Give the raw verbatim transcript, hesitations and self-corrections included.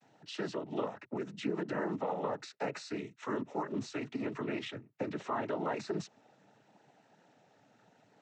Chiseled look with Juvederm Volux X C for important safety information and to find a license.